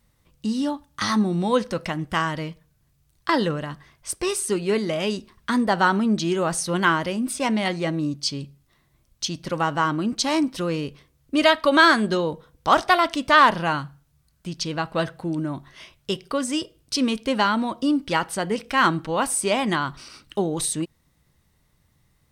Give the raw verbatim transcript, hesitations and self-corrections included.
Io amo molto cantare. Allora, spesso io e lei andavamo in giro a suonare insieme agli amici. Ci trovavamo in centro e «Mi raccomando, porta la chitarra!» diceva qualcuno, e così ci mettevamo in Piazza del Campo a Siena o su